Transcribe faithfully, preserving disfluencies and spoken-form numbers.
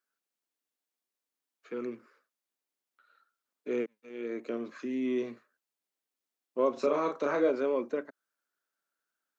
فيلم إيه إيه كان في. هو بصراحة أكتر حاجة زي ما قلت لك